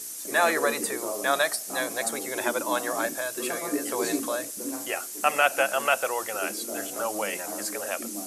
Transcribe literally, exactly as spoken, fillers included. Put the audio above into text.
Now you're ready to. Now next, now next week you're going to have it on your iPad to show you, so it in play. Yeah, I'm not that. I'm not that organized. There's no way it's going to happen.